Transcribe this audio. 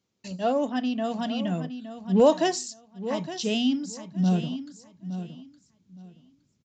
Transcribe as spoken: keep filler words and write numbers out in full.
No, honey, no, honey, no. Raucous had James Murdoch.